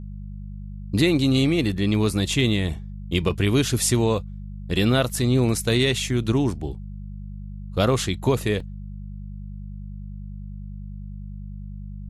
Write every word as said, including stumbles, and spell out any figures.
Деньги не имели для него значения, ибо превыше всего Ренар ценил настоящую дружбу, хороший кофе